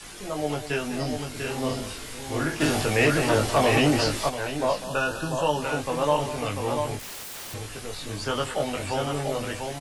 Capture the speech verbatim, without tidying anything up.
Na, momenteel niet. Momenteel niet. Moeilijk is om te meten, maar het anoniem is. Maar bij toeval komt dat wel altijd naar boven. Ik heb dat zelf ondervonden.